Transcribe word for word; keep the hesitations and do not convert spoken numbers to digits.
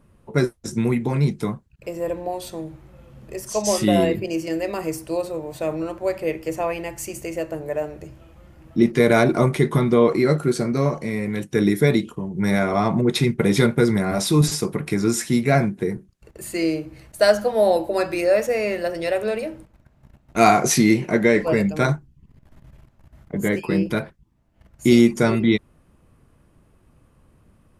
Pues muy bonito. Es hermoso. Es como la Sí, definición de majestuoso. O sea, uno no puede creer que esa vaina exista y sea tan grande. literal, aunque cuando iba cruzando en el teleférico me daba mucha impresión, pues me daba susto porque eso es gigante. Sí. ¿Estabas como, como el video ese de la señora Gloria? Ah, sí, haga de Igualito. cuenta, haga de Sí, cuenta. sí, Y sí. también